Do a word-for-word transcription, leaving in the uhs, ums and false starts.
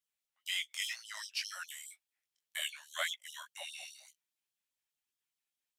Begin your journey and write your own.